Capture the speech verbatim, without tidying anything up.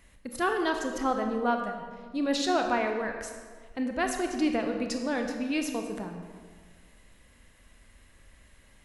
It's not enough to tell them you love them. You must show it by your works. And the best way to do that would be to learn to be useful to them.